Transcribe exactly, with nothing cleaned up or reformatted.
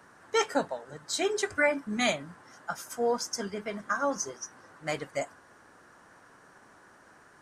Bickable, the gingerbread men are forced to live in houses made of their